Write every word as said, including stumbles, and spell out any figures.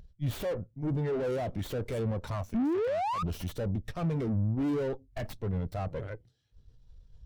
you start moving your way up. You start getting more confidence. You start becoming a real expert in a topic. Right.